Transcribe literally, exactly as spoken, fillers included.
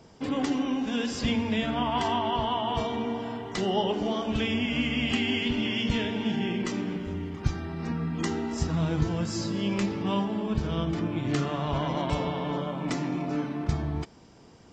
心头荡漾。